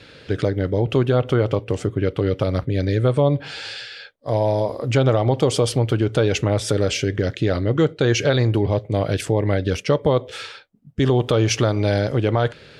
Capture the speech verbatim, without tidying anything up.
legnagyobb autógyártóját, attól függ, hogy a Toyotának milyen éve van. A General Motors azt mondta, hogy ő teljes mellszélességgel kiáll mögötte, és elindulhatna egy Forma egyes csapat, pilóta is lenne, ugye Mike